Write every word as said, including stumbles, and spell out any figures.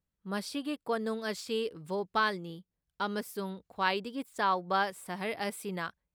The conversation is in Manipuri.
ꯃꯁꯤꯒꯤ ꯀꯣꯅꯨꯡ ꯑꯁꯤ ꯚꯣꯄꯥꯜꯅꯤ ꯑꯃꯁꯨꯡ ꯈ꯭ꯋꯥꯏꯗꯒꯤ ꯆꯥꯎꯕ ꯁꯍꯔ ꯑꯁꯤꯅ